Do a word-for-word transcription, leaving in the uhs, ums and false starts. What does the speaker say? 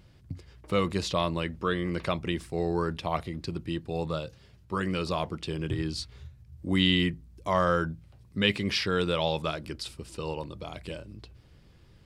focused on like bringing the company forward, talking to the people that bring those opportunities. We are making sure that all of that gets fulfilled on the back end.